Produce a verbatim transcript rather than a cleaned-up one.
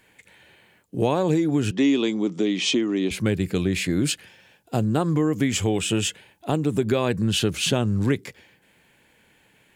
While he was dealing with these serious medical issues, a number of his horses, under the guidance of son Rick,